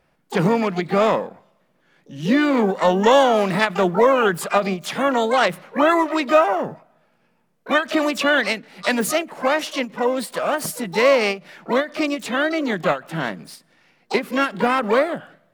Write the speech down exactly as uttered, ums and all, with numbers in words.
to whom would we go? You alone have the words of eternal life. Where would we go? Where can we turn? And, and the same question posed to us today, where can you turn in your dark times? If not God, where?